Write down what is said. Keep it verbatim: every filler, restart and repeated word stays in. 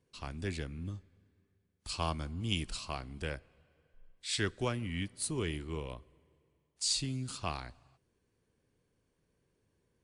谈的人吗？他们密谈的是关于罪恶、侵害